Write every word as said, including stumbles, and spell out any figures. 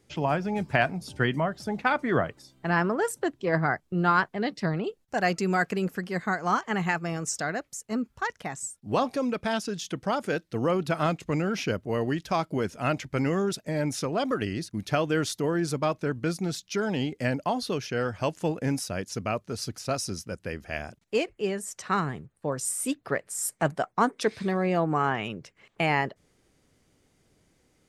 specializing in patents, trademarks, and copyrights. And I'm Elizabeth Gearhart, not an attorney, but I do marketing for Gearhart Law, and I have my own startups and podcasts. Welcome to Passage to Profit, the road to entrepreneurship, where we talk with entrepreneurs and celebrities who tell their stories about their business journey and also share helpful insights about the successes that they've had. It is time for Secrets of the Entrepreneurial Mind. And